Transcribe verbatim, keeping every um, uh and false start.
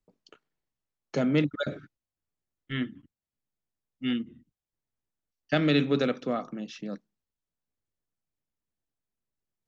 كمل بقى. مم. مم. كمل البودلة بتوعك، ماشي يلا.